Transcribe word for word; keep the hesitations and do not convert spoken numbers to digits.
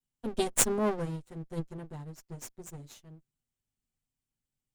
and get some relief in thinking about his disposition.